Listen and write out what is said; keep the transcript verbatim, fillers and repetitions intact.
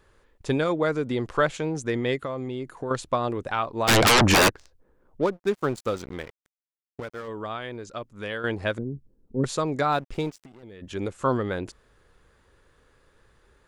to know whether the impressions they make on me correspond with outlying objects. What difference does it make whether Orion is up there in heaven or some god paints the image in the firmament?